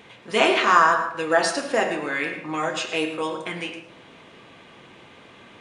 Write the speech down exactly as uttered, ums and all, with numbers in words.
They have the rest of February, March, April, and the